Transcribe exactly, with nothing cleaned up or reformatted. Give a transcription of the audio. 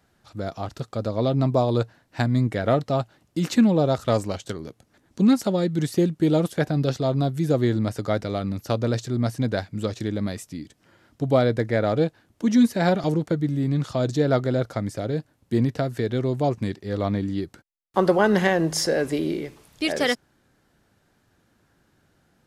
və artıq qadağalarla bağlı həmin qərar da ilkin olaraq razılaşdırılıb. Bundan savayı Brüssel Belarus vətəndaşlarına viza verilməsi qaydalarının sadələşdirilməsini də müzakirə etmək istəyir. Bu barədə qərarı bu gün səhər Avropa Birliyinin Xarici Əlaqələr Komissarı Benita Ferrero-Waldner elan edib. On the one hand, the Bir tərəf